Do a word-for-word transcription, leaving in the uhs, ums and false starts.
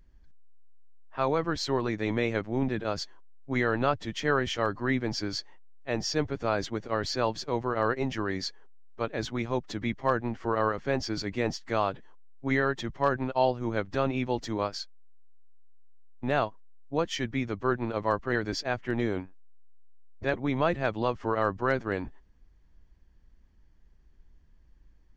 However sorely they may have wounded us, we are not to cherish our grievances, and sympathize with ourselves over our injuries, but as we hope to be pardoned for our offenses against God, we are to pardon all who have done evil to us. Now, what should be the burden of our prayer this afternoon? That we might have love for our brethren,